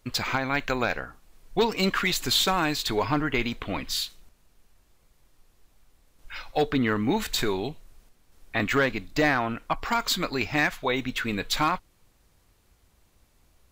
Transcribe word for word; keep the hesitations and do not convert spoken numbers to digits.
to highlight the letter. We'll increase the size to one hundred eighty points. Open your Move tool and drag it down approximately halfway between the top